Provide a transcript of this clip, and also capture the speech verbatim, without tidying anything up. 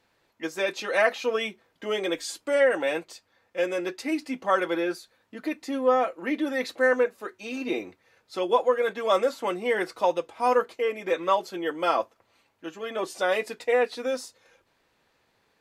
is that you're actually doing an experiment, and then the tasty part of it is you get to uh, redo the experiment for eating. So what we're going to do on this one here is called the powder candy that melts in your mouth. There's really no science attached to this.